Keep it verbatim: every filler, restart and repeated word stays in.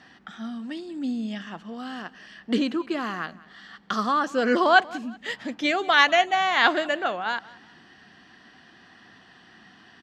อ๋อ ไม่มีอะค่ะ เพราะว่าดีทุกอย่าง อ๋อ ส่วนลด คิดว่ามาแน่ ๆ เพราะฉะนั้นแบบว่า